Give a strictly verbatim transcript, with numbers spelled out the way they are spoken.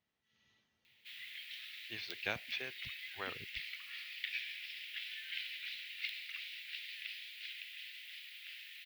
If the cap fit, wear it.